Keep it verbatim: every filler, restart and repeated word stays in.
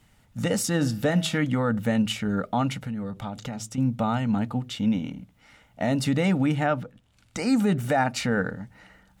This is Venture Your Adventure Entrepreneur Podcasting by Michael Cheney. And today we have David Vatcher.